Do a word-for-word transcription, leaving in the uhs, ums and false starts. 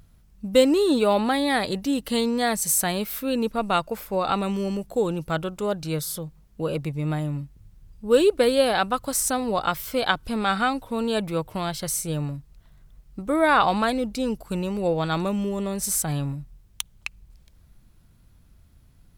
Benin yɛ ɔman a edii kan nyaa nsesae firi nnipa baakofoɔ amamuo mu kɔɔ nnipa dodoɔ deɛ so wɔ Abibiman mu. Wei bɛyɛɛ abakɔsɛm wɔ afe apem ahankron ne aduɔkron ahyɛseɛ mu, bere a ɔman no dii nkonim wɔ wɔn amamuo no nsesae mu.